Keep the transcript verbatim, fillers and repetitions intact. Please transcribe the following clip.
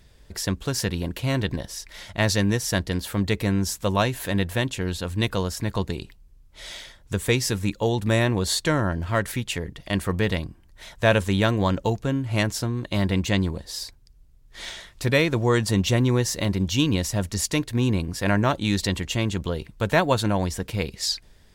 simplicity and candidness, as in this sentence from Dickens' The Life and Adventures of Nicholas Nickleby. The face of the old man was stern, hard-featured, and forbidding, that of the young one open, handsome, and ingenuous. Today, the words ingenuous and ingenious have distinct meanings and are not used interchangeably, but that wasn't always the case.